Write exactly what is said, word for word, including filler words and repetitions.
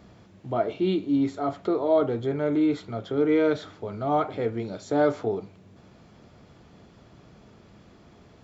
but he is after all the journalist notorious for not having a cellphone